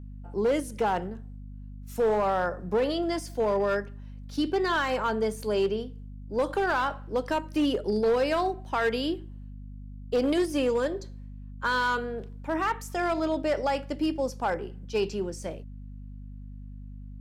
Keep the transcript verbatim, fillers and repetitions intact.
Liz Gunn for bringing this forward. Keep an eye on this lady. Look her up. Look up the Loyal Party in New Zealand. Um, perhaps they're a little bit like the People's Party, J T was saying.